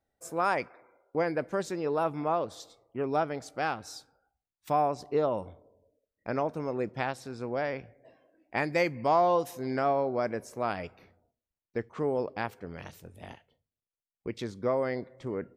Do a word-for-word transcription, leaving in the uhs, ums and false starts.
It's like when the person you love most, your loving spouse, falls ill and ultimately passes away, and they both know what it's like, the cruel aftermath of that, which is going to a